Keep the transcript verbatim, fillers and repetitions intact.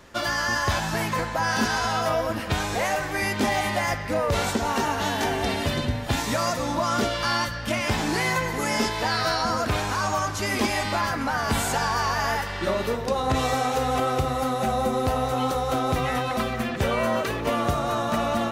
I think about every day that goes by. You're the one I can't live without. I want you here by my side. You're the one.